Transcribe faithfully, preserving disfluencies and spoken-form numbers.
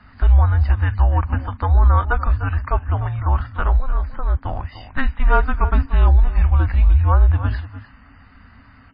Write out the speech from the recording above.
Sărmană încete două ori pe săptămână dacă își doresc ca plămânilor să rămână sănătoși. Se estimează că peste unu virgulă trei milioane de persoane